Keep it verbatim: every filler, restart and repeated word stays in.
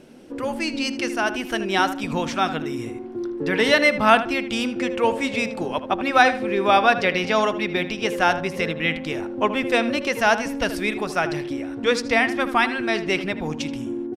Trophy जीत के साथ ही संन्यास की घोषणा कर दी है। जडेजा ने भारतीय टीम की ट्रॉफी जीत को अपनी वाइफ रिवाबा जडेजा और अपनी बेटी के साथ भी सेलिब्रेट किया और अपनी फैमिली के साथ इस तस्वीर को साझा किया जो स्टैंड्स में फाइनल मैच देखने पहुंची थी।